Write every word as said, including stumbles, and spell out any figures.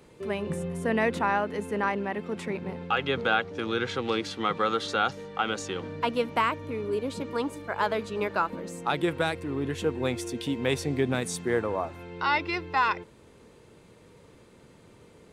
Links, so no child is denied medical treatment. I give back through Leadership Links for my brother Seth. I miss you. I give back through Leadership Links for other junior golfers. I give back through Leadership Links to keep Mason Goodnight's spirit alive. I give back